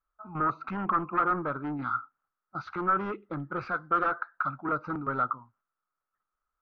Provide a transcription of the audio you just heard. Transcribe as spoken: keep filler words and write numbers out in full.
mozkin kontuaren berdina, azken hori enpresak berak kalkulatzen duelako.